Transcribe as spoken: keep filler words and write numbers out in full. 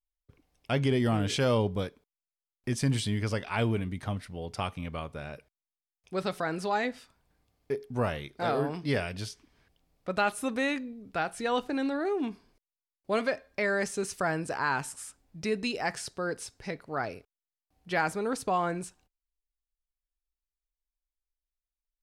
I get it, you're on a show, but it's interesting because like I wouldn't be comfortable talking about that with a friend's wife. It, right. Oh. Or, yeah, just. But that's the big. That's the elephant in the room. One of Eris's friends asks, "Did the experts pick right?" Jasmine responds,